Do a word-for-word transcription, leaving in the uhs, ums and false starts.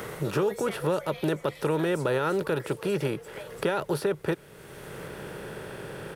जो कुछ वह अपने पत्रों में बयान कर चुकी थी, क्या उसे फिर